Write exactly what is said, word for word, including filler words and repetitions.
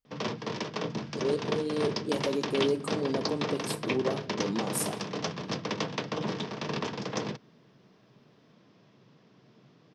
eh, y hasta que quede como una contextura de masa.